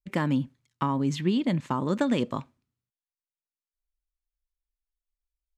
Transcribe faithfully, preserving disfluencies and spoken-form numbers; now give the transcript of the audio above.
gummy. Always read and follow the label.